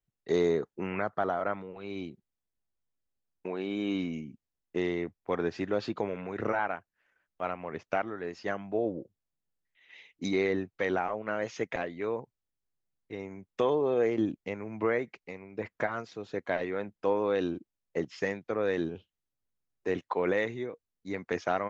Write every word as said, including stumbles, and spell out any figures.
eh, una palabra muy, muy, eh, por decirlo así, como muy rara para molestarlo, le decían bobo. Y el pelado una vez se cayó en todo el, en un break, en un descanso, se cayó en todo el, el centro del, del colegio y empezaron